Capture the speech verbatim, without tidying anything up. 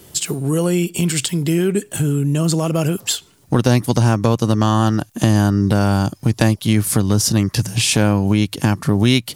Just a really interesting dude who knows a lot about hoops. We're thankful to have both of them on, and uh, we thank you for listening to the show week after week.